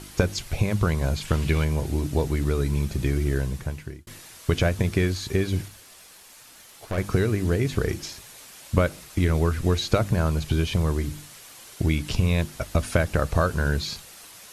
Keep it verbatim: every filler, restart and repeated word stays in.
that's hampering us from doing what we, what we really need to do here in the country, which I think is is quite clearly raise rates. But you know, we're we're stuck now in this position where we we can't affect our partners